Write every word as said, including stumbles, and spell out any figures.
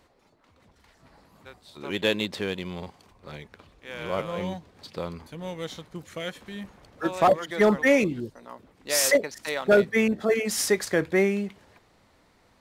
That's we don't need to anymore. Like, yeah, no. It's done. Timo, where should group five be? Group five should be on B. Yeah, yeah, you can stay on go B. B, please. Six go B.